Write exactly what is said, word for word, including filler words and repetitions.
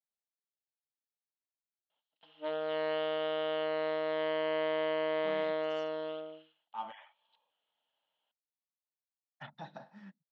Pues, a ver.